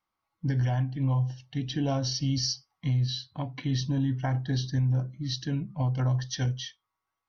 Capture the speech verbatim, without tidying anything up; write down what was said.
The granting of titular sees is occasionally practiced in the Eastern Orthodox Church.